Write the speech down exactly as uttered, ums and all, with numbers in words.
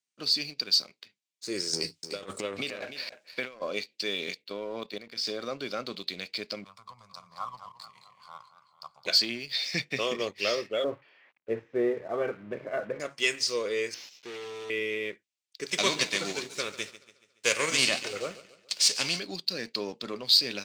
pero sí es interesante. Sí, sí, sí, claro, Este, claro. mira, pero este, esto tiene que ser dando y dando. Tú tienes que también recomendarme algo porque, ajá, tampoco Ya. así. No, no, claro, claro. Este, a ver, deja, deja pienso, este, ¿qué tipo de Algo que te películas te guste. gustan a ti? Terror Mira, dijiste, ¿verdad? se- a mí me gusta de todo, pero no sé, las